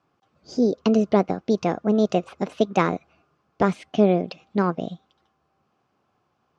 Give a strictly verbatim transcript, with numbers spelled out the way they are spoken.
He and his brother Peter were natives of Sigdal, Buskerud, Norway.